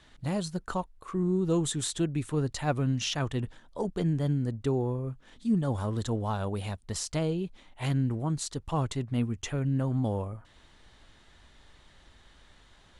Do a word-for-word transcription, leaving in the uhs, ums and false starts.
And as the cock crew, those who stood before the tavern shouted, "Open then the door! You know how little while we have to stay, and once departed may return no more."